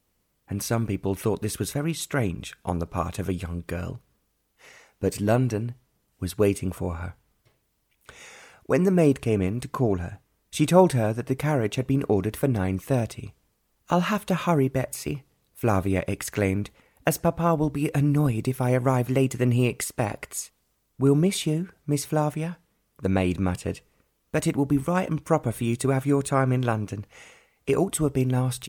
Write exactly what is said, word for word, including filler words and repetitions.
and some people thought this was very strange on the part of a young girl. But London was waiting for her. When the maid came in to call her, she told her that the carriage had been ordered for nine thirty. "I'll have to hurry, Betsy," Flavia exclaimed, "as Papa will be annoyed if I arrive later than he expects." "We'll miss you, Miss Flavia," the maid muttered, "but it will be right and proper for you to have your time in London. It ought to have been last